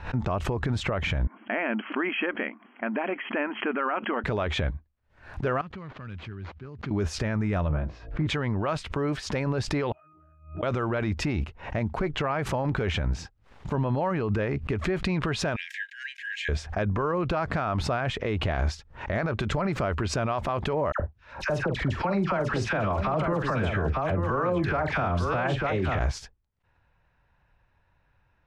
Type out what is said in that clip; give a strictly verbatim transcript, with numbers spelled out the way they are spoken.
and thoughtful construction. And free shipping. And that extends to their outdoor collection. Their outdoor furniture is built to withstand the elements, featuring rust-proof stainless steel, weather-ready teak, and quick-dry foam cushions. For Memorial Day, get fifteen percent off your Burrow purchase at burrow.com slash ACAST and up to twenty-five percent off outdoor. That's up to twenty-five percent off outdoor furniture at burrow.com slash ACAST.